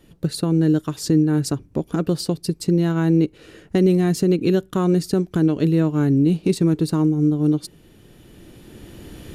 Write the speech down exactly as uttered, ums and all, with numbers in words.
qissornaleqarsinnaasarpoq apersortitsiniaraanni aningaasanik ileqqaarnissam qanor ilioraanni isumatusaarnarneruners